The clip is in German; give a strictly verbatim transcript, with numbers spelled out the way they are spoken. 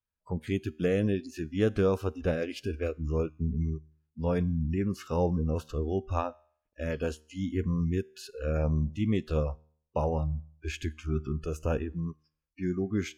konkrete Pläne, diese Wir-Dörfer, die da errichtet werden sollten im neuen Lebensraum in Osteuropa, äh, dass die eben mit ähm, Demeter-Bauern bestückt wird und dass da eben biologisch